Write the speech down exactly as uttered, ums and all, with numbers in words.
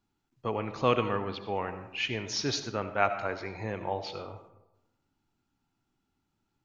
But when Clodomir was born, she insisted on baptizing him also.